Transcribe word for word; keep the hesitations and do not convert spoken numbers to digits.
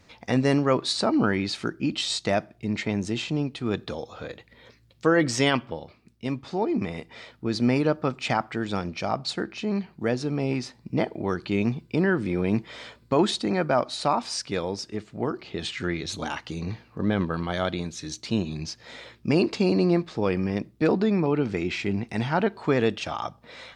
and then wrote summaries for each step in transitioning to adulthood. For example, employment was made up of chapters on job searching, resumes, networking, interviewing, boasting about soft skills if work history is lacking. Remember, my audience is teens. Maintaining employment, building motivation, and how to quit a job.